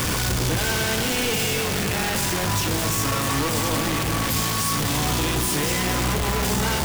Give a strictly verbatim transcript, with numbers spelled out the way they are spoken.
За нею красят час собой, смотрит сверху на